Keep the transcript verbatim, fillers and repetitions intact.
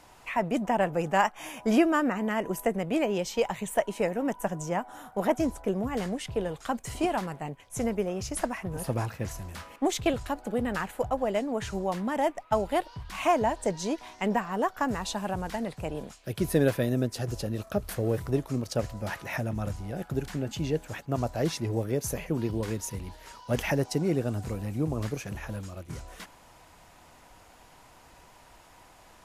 حبيت الدار البيضاء. اليوم معنا الاستاذ نبيل عياشي اخصائي في علوم التغذيه وغادي نتكلموا على مشكل القبض في رمضان. سي نبيل عياشي صباح النور. صباح الخير سميره. مشكل القبض بغينا نعرفوا اولا واش هو مرض او غير حاله تجي عندها علاقه مع شهر رمضان الكريم. اكيد سميره، فحينما نتحدث عن القبض فهو يقدر يكون مرتبط بواحد الحاله مرضيه، يقدر يكون نتيجه واحد نمط عيش اللي هو غير صحي واللي هو غير سليم. وهذه الحاله الثانيه اللي غنهضروا عليها اليوم ما غنهضروش على الحاله المرضيه.